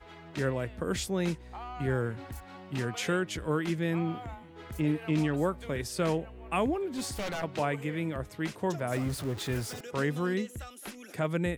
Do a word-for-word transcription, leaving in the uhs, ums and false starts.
your life personally, your your church, or even in, in your workplace. So I want to just start out by giving our three core values, which is bravery, covenant,